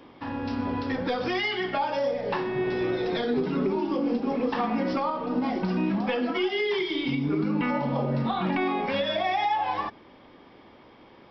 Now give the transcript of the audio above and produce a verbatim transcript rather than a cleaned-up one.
If there's anybody that lose them doing something trouble tonight, then me, the little old